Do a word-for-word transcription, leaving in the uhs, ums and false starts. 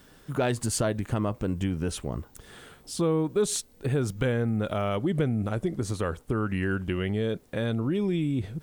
you guys decide to come up and do this one? So this has been, uh, we've been, I think this is our third year doing it. And really,